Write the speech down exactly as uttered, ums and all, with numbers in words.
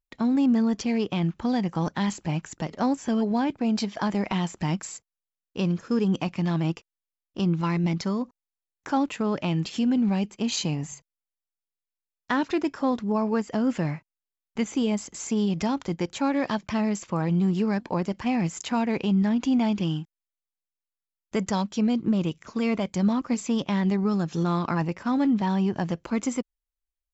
only military and political aspects but also a wide range of other aspects, including economic, environmental, cultural and human rights issues. After the Cold War was over, the C S C adopted the Charter of Paris for a New Europe or the Paris Charter in nineteen ninety. The document made it clear that democracy and the rule of law are the common value of the participants.